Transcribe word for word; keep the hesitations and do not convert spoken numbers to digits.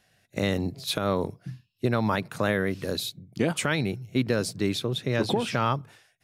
And so, you know, Mike Clary does yeah. training. He does diesels. He has a shop.